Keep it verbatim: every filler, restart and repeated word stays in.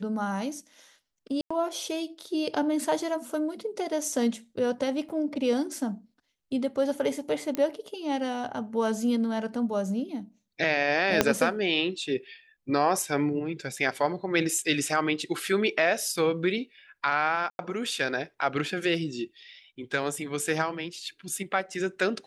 tudo mais. E eu achei que a mensagem era, foi muito interessante. Eu até vi com criança, e depois eu falei, você percebeu que quem era a boazinha não era tão boazinha? É, É, você. exatamente. Nossa, muito, assim, a forma como eles, eles realmente... O filme é sobre a, a bruxa, né? A bruxa verde. Então, assim, você realmente, tipo, simpatiza tanto